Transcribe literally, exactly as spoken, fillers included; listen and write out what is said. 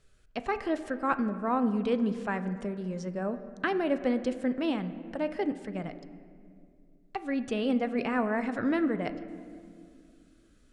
If I could have forgotten the wrong you did me five and thirty years ago, I might have been a different man, but I couldn't forget it. Every day and every hour I have remembered it.